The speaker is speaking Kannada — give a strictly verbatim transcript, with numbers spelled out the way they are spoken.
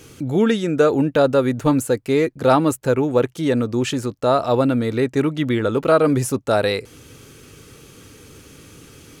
ಗೂಳಿಯಿಂದ ಉಂಟಾದ ವಿಧ್ವಂಸಕ್ಕೆ ಗ್ರಾಮಸ್ಥರು ವರ್ಕಿಯನ್ನು ದೂಷಿಸುತ್ತಾ ಅವನ ಮೇಲೆ ತಿರುಗಿಬೀಳಲು ಪ್ರಾರಂಭಿಸುತ್ತಾರೆ.